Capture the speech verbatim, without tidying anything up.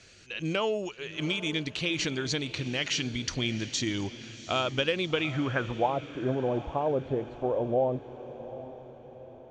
no immediate indication there's any connection between the two, uh, but anybody who has watched Illinois politics for a long